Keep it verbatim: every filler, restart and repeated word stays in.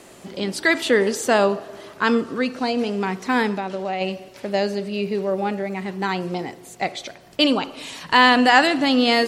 in scriptures. So I'm reclaiming my time, by the way. For those of you who were wondering, I have nine minutes extra. Anyway, um, the other thing is